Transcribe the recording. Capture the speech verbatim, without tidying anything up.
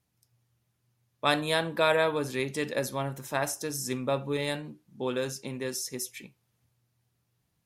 Panyangara was rated as one of the fastest Zimbabwean bowlers in their history.